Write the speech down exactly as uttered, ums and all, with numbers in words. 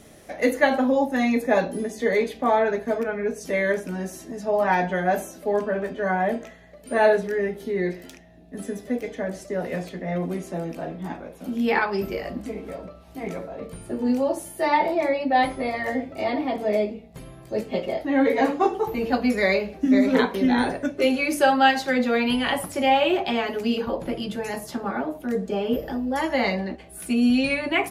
It's got the whole thing. It's got Mister H Potter, the cupboard under the stairs, and this his whole address, four Privet Drive. That is really cute. And since Pickett tried to steal it yesterday, well, we said we'd let him have it. So. Yeah, we did. Here you go. There you go, buddy. So we will set Harry back there and Hedwig with Pickett. There we go. I think he'll be very, very so happy cute. about it. Thank you so much for joining us today, and we hope that you join us tomorrow for day eleven. See you next